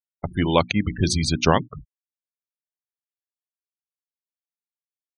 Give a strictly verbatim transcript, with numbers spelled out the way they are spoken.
I feel lucky because he's a drunk.